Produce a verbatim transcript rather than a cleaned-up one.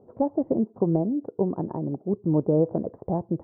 Das klassische Instrument, um an einem guten Modell von Experten